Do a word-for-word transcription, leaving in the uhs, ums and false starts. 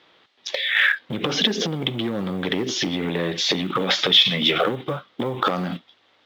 Непосредственным регионом Греции является Юго-Восточная Европа, Балканы.